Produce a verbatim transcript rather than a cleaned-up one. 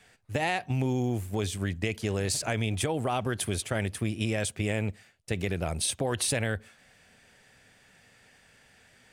That move was ridiculous. I mean, Joe Roberts was trying to tweet E S P N to get it on SportsCenter.